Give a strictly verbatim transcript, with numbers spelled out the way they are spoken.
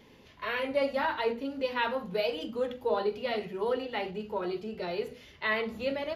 And uh, yeah, I think they have a very good quality. I really like the quality, guys. And ये मैंने